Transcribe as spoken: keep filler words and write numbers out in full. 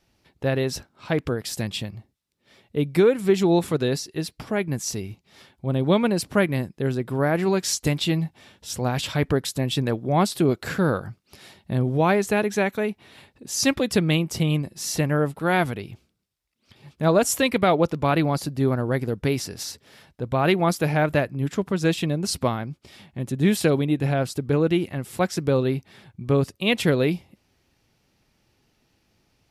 That is hyperextension. A good visual for this is pregnancy. When a woman is pregnant, there's a gradual extension slash hyperextension that wants to occur. And why is that exactly? Simply to maintain center of gravity. Now let's think about what the body wants to do on a regular basis. The body wants to have that neutral position in the spine, and to do so we need to have stability and flexibility both anteriorly